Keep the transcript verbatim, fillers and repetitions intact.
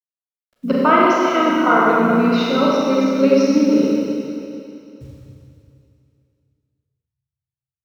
The Pines hand carving on these shells takes place neatly.